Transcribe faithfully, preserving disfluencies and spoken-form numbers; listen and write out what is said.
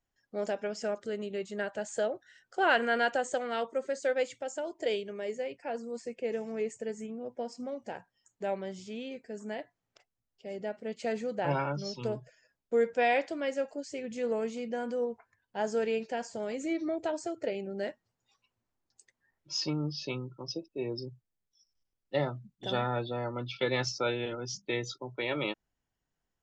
Montar para você uma planilha de natação. Claro, na natação lá o professor vai te passar o treino, mas aí caso você queira um extrazinho, eu posso montar. Dar umas dicas, né? Que aí dá para te ajudar. Ah, Não tô sim. por perto, mas eu consigo de longe ir dando as orientações e montar o seu treino, né? Sim, sim, com certeza. É, Então, já, já é uma diferença eu esse ter esse acompanhamento.